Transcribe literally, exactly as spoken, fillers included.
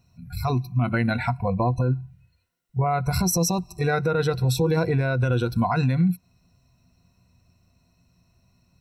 خلط ما بين الحق والباطل، وتخصصت إلى درجة وصولها إلى درجة معلم.